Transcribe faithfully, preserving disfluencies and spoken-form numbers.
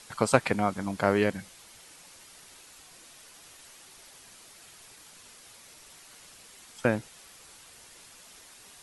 Las cosas que no, que nunca vienen. Sí.